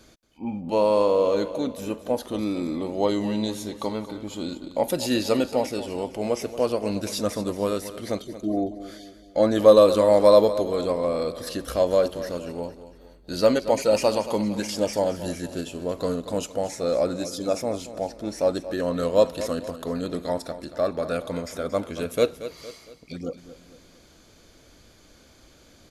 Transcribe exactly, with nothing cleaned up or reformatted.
Bah, écoute, je pense que le Royaume-Uni, c'est quand même quelque chose. En fait, j'y ai jamais pensé, tu vois. Pour moi, c'est pas genre une destination de voyage, c'est plus un truc où on y va là, genre on va là-bas pour euh, genre euh, tout ce qui est travail, tout ça, tu vois. J'ai jamais pensé à ça, genre comme une destination à visiter, tu vois. Quand, quand je pense euh, à des destinations, je pense plus à des pays en Europe qui sont hyper connus, de grandes capitales, bah d'ailleurs comme Amsterdam que j'ai fait.